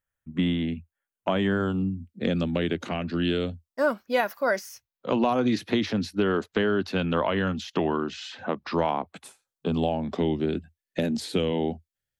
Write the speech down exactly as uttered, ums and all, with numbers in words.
be iron and the mitochondria. Oh, yeah, of course. A lot of these patients, their ferritin, their iron stores have dropped in long COVID. And so